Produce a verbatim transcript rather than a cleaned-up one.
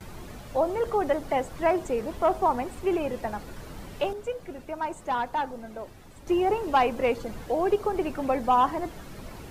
ഒന്നിൽ കൂടുതൽ test drive ചെയ്ത് പെർഫോമൻസ് വിലയിരുത്തണം. എൻജിൻ കൃത്യമായി സ്റ്റാർട്ട് ആകുന്നുണ്ടോ, സ്റ്റിയറിംഗ് വൈബ്രേഷൻ, ഓടിക്കൊണ്ടിരിക്കുമ്പോൾ വാഹന